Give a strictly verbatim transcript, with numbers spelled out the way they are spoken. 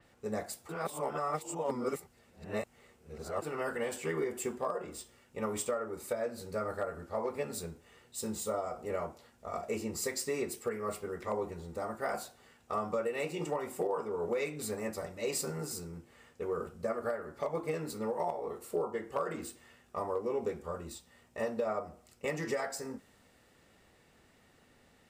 The next in American history, we have two parties. You know, we started with Feds and Democratic Republicans, and since uh, you know uh, eighteen sixty, it's pretty much been Republicans and Democrats. Um, but in eighteen twenty-four, there were Whigs and anti-Masons, and there were Democratic Republicans, and there were all like, four big parties, um, or little big parties. And um, Andrew Jackson